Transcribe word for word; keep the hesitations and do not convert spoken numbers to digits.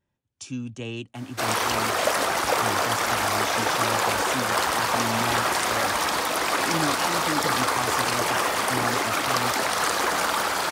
to date and eventually um, just the relationship and see what's happening next, or, you know, anything could be possible at this point in time.